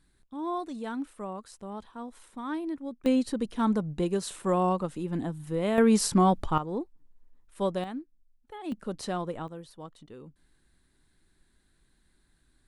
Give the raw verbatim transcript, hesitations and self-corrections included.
All the young frogs thought how fine it would be to become the biggest frog of even a very small puddle, for then they could tell the others what to do.